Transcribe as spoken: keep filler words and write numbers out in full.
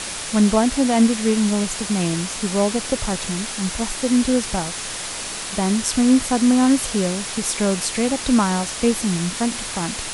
When Blunt had ended reading the list of names, he rolled up the parchment and thrust it into his belt. Then, swinging suddenly on his heel, he strode straight up to Myles, facing him front to front.